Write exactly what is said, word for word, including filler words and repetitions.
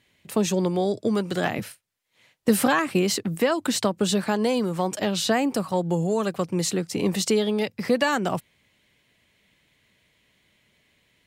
van John de Mol om het bedrijf. De vraag is welke stappen ze gaan nemen, want er zijn toch al behoorlijk wat mislukte investeringen gedaan de afgelopen